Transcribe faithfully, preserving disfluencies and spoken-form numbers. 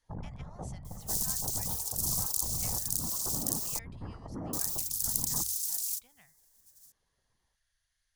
and Allison has forgotten where she put Frost's arrows that we are to use in the archery contest after dinner.